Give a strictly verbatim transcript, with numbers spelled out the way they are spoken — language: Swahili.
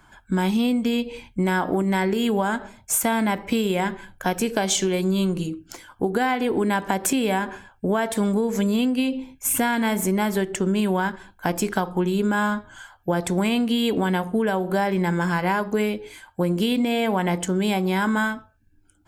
mahindi na unaliwa sana pia katika shule nyingi. Ugali unapatia watu nguvu nyingi sana zinazotumiwa katika kulima. Watu wengi wanakula ugali na maharagwe, wengine wanatumia nyama.